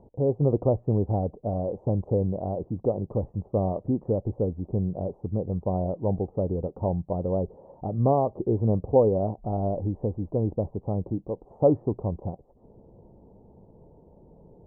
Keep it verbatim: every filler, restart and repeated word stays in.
Here's another question we've had uh, sent in. Uh, if you've got any questions for our future episodes, you can uh, submit them via rombalds radio dot com, by the way. Uh, Mark is an employer. Uh, he says he's done his best to try and keep up social contacts